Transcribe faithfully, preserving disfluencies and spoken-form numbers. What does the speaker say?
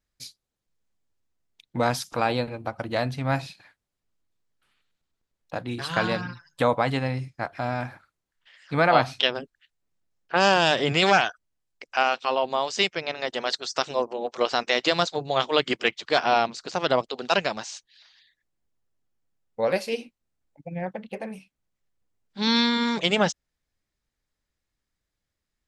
Bahas klien tentang kerjaan sih Mas. Tadi sekalian Ah, jawab aja tadi. Ah, ah. Gimana Mas? oke, Mas. Ah, ini Mak, ah, kalau mau sih pengen ngajak Mas Gustaf ngobrol-ngobrol santai aja, Mas. Mumpung aku lagi break juga. Ah, Mas Gustaf ada waktu bentar nggak, Mas? Boleh sih. Ngomongin apa nih kita nih? Hmm, ini Mas.